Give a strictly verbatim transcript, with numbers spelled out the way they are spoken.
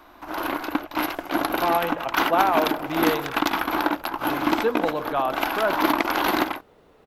find a cloud being the symbol of God's presence.